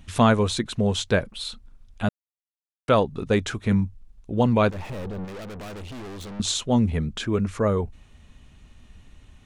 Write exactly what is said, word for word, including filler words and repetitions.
five or six more steps, and felt that they took him one by the head and the other by the heels and swung him to and fro.